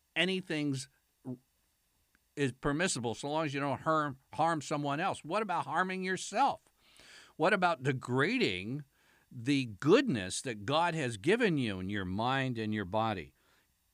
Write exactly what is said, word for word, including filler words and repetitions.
anything's is permissible so long as you don't harm, harm someone else. What about harming yourself? What about degrading the goodness that God has given you in your mind and your body?